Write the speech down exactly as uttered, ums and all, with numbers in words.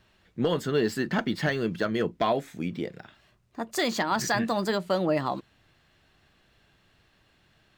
某种程度也是他比蔡英文比较没有包袱一点啦。他正想要煽动这个氛围，好吗？